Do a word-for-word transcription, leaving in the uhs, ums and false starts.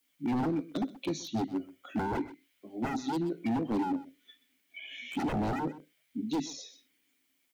Madame Incassive, Chloé, Rosine Morel, Philomène, dix.